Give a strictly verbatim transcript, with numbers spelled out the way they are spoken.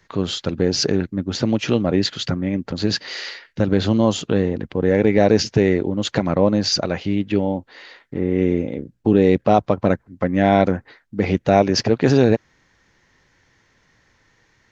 mariscos, tal vez eh, me gustan mucho los mariscos también, entonces tal vez unos, eh, le podría agregar este, unos camarones al ajillo, eh, puré de papa para acompañar, vegetales, creo que ese sería